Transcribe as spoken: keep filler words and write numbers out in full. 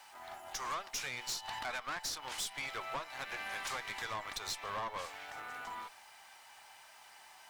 to run trains at a maximum speed of one hundred twenty kilometers per hour.